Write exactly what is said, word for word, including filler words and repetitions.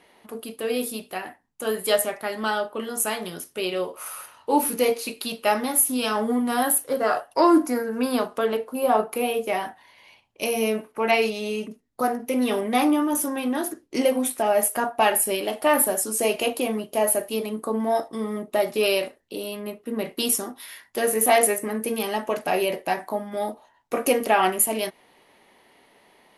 un poquito viejita, entonces ya se ha calmado con los años, pero uff, de chiquita me hacía unas, era, oh Dios mío, ponle cuidado que ella, eh, por ahí, cuando tenía un año más o menos, le gustaba escaparse de la casa. Sucede que aquí en mi casa tienen como un taller en el primer piso, entonces a veces mantenían la puerta abierta como porque entraban y salían